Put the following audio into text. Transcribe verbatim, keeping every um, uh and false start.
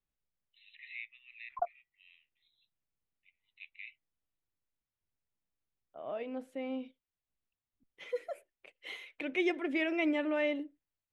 Ay, no sé. Creo que yo prefiero engañarlo a él.